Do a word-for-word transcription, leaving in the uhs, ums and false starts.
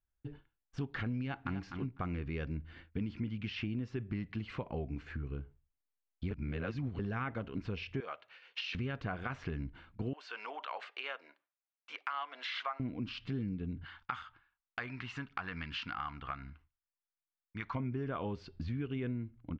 so kann mir Angst und Bange werden, wenn ich mir die Geschehnisse bildlich vor Augen führe. Hier Melasure lagert und zerstört, Schwerter rasseln, große Not auf Erden, die armen Schwangen und Stillenden, ach, eigentlich sind alle Menschen arm dran. Mir kommen Bilder aus Syrien und